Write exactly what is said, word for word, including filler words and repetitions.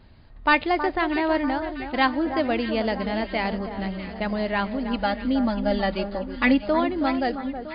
पाटलाच्या सांगण्यावरनं राहुलचे वडील या लग्नाला तयार होत नाही. त्यामुळे राहुल ही बातमी मंगलला देतो आणि तो आणि मंगल